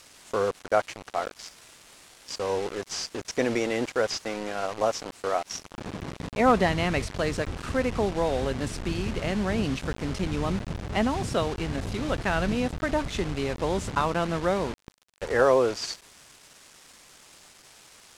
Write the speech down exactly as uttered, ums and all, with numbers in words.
for production cars. So it's it's going to be an interesting uh, lesson for us. Aerodynamics plays a critical role in the speed and range for Continuum, and also in the fuel economy of production vehicles out on the road. The aero is